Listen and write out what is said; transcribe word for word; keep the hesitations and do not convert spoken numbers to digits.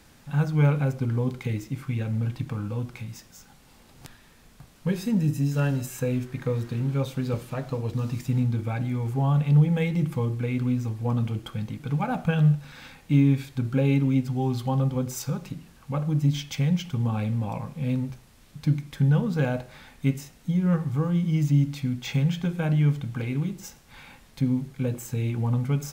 as well as the load case if we had multiple load cases. We've seen this design is safe because the inverse reserve factor was not exceeding the value of one, and we made it for a blade width of one hundred twenty. But what happened if the blade width was one hundred thirty? What would this change to my model? And to, to know that, it's either very easy to change the value of the blade width to, let's say, one hundred